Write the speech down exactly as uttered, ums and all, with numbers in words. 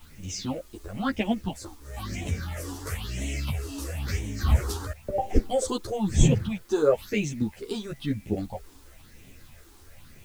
L'édition est à moins quarante pour cent. On se retrouve sur Twitter, Facebook et YouTube pour encore